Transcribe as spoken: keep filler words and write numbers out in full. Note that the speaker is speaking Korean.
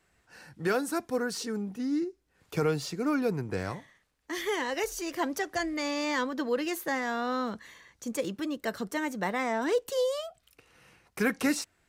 면사포를 씌운 뒤 결혼식을 올렸는데요. 아가씨 감쪽 같네. 아무도 모르겠어요. 진짜 이쁘니까 걱정하지 말아요. 화이팅! 그렇게